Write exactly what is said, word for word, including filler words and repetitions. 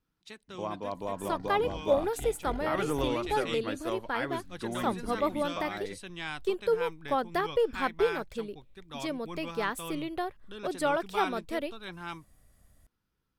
ସକାଳେ କୌଣସି ସମୟରେ ସିଲିଣ୍ଡର ଡେଲିଭରି ପାଇବା ସମ୍ଭବ ହୁଅନ୍ତା କି? କିନ୍ତୁ ମୁଁ କଦାପି ଭାବି ନଥିଲି ଯେ ମୋତେ ଗ୍ୟାସ୍ ସିଲିଣ୍ଡର ଓ ଜଳଖିଆ ମଧ୍ୟରେ